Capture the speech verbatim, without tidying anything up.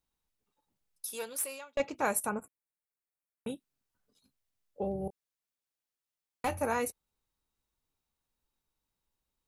Que eu não sei onde é que tá, se tá no filme ou atrás.